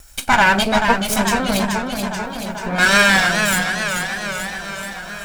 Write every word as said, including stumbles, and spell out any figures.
Parado, me aconselho muito, mas